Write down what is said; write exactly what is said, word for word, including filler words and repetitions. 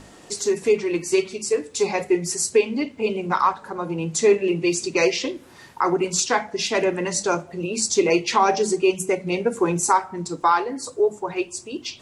To the Federal Executive to have them suspended pending the outcome of an internal investigation. I would instruct the Shadow Minister of Police to lay charges against that member for incitement of violence or for hate speech.